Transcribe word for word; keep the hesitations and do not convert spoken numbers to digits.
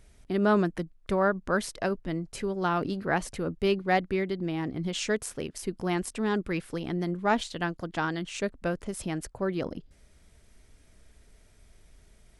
In a moment, the door burst open to allow egress to a big, red-bearded man in his shirt sleeves who glanced around briefly and then rushed at Uncle John and shook both his hands cordially.